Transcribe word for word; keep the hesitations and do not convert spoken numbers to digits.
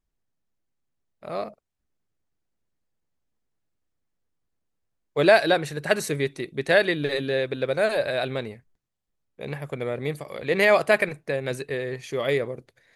اه. ولا لا، مش الاتحاد السوفيتي، بالتالي اللي اللي اللي بناه آه، المانيا. لان احنا كنا مرمين في... لان هي وقتها كانت نز... آه، شيوعيه برضه.